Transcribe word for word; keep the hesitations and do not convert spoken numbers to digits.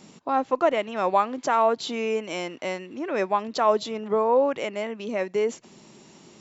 Well, I forgot their name, uh, Wang Zhao Jun, and and you know where Wang Zhao Jun Road, and then we have this